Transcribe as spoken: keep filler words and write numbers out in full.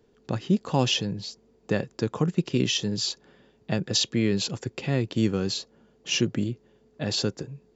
but he cautions that the qualifications and experience of the caregivers should be ascertained